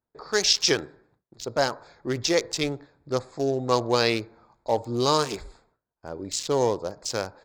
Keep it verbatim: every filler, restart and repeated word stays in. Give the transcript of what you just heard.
Christian. It's about rejecting the former way of life. Uh, we saw that uh,